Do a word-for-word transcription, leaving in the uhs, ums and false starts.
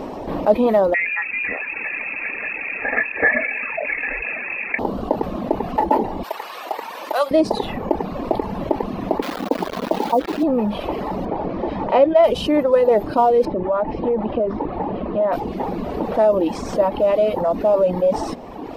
Okay, no. Oh, this. I can. I'm not sure whether to call this a walkthrough because, yeah, probably suck at it and I'll probably miss